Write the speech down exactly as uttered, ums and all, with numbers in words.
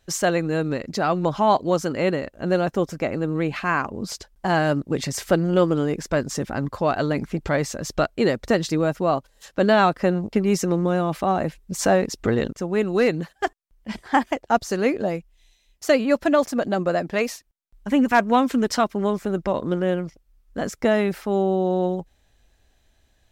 selling them. It, my heart wasn't in it. And then I thought of getting them rehoused, um, which is phenomenally expensive and quite a lengthy process, but, you know, potentially worthwhile. But now I can, can use them on my R five. So it's brilliant. It's a win-win. Absolutely. So your penultimate number then, please. I think I've had one from the top and one from the bottom, and then let's go for